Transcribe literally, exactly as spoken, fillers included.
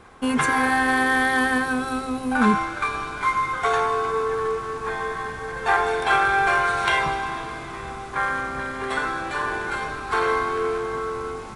Town.